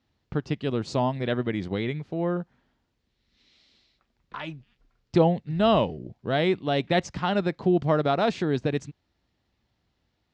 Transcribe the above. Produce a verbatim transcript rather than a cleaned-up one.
particular song that everybody's waiting for? I don't know, right? Like, that's kind of the cool part about Usher, is that it's